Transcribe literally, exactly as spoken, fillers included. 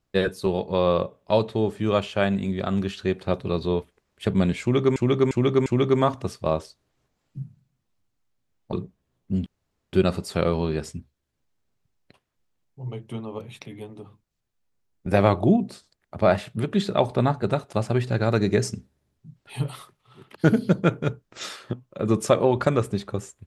der jetzt so äh, Autoführerschein irgendwie angestrebt hat oder so. Ich habe meine Schule, gem Schule, gem Schule, gem Schule gemacht, das war's. Und einen Döner für zwei Euro gegessen. Und McDöner war echt Legende. Der war gut, aber ich hab wirklich auch danach gedacht, was habe ich da gerade gegessen? Ja. Also zwei Euro kann das nicht kosten.